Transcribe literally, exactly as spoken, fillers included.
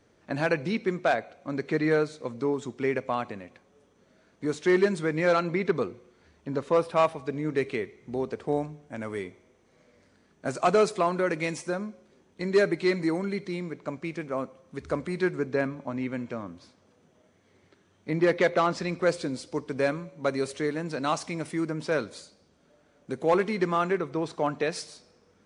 and had a deep impact on the careers of those who played a part in it. The Australians were near unbeatable in the first half of the new decade, both at home and away. As others floundered against them, India became the only team which competed, on, which competed with them on even terms. India kept answering questions put to them by the Australians and asking a few themselves. The quality demanded of those contests